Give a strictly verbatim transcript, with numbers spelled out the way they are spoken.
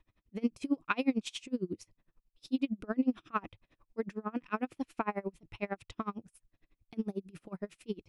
Then two iron shoes, heated burning hot, were drawn out of the fire with a pair of tongs, and laid before her feet.